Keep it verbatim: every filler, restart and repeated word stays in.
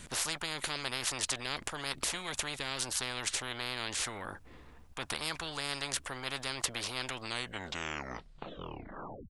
The sleeping accommodations did not permit two or three thousand sailors to remain on shore, but the ample landings permitted them to be handled night and day.